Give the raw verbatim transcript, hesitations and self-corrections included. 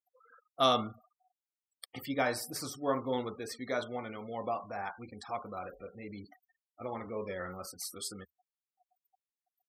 Um, if you guys, this is where I'm going with this. If you guys want to know more about that, we can talk about it, but maybe I don't want to go there unless it's there's some